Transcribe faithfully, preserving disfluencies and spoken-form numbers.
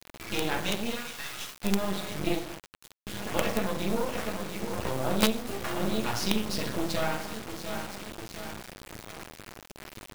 que la media menos bien. Por este motivo, este motivo, oye, oye, así se escucha.